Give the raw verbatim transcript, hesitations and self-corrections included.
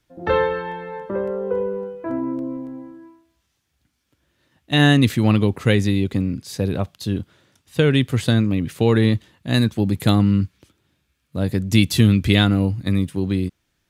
And if you want to go crazy, you can set it up to thirty percent, maybe forty, and it will become like a detuned piano, and it will be